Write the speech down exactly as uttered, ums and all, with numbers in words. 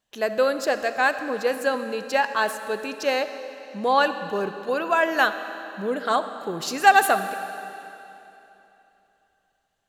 फाटल्या दोन दशकांत म्हजे जमनीचे आस्पतीचें मोल भरपूर वाडलां म्हूण हांव खोशी जालां सामकें.